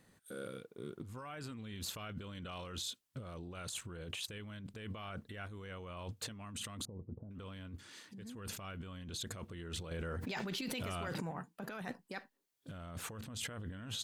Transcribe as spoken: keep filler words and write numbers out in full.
Uh, Verizon leaves five billion dollars uh, less rich. They went, they bought Yahoo A O L. Tim Armstrong sold it for ten billion dollars. Mm-hmm. It's worth five billion dollars just a couple years later. Yeah, which you think is uh, worth more, but go ahead. Yep. Uh, fourth most trafficked internet